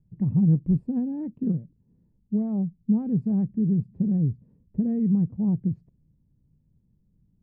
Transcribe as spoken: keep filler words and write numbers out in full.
one hundred percent accurate. Well, not as accurate as today's. Today my clock is